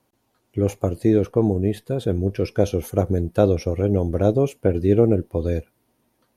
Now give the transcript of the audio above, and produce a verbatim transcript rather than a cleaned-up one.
Los partidos comunistas, en muchos casos fragmentados o renombrados, perdieron el poder.